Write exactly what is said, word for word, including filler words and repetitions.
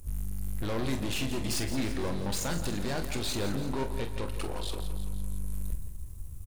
Lolly decide di seguirlo nonostante il viaggio sia lungo e tortuoso.